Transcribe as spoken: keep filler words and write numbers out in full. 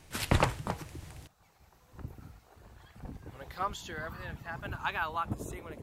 When it comes to everything that's happened, I got a lot to say when it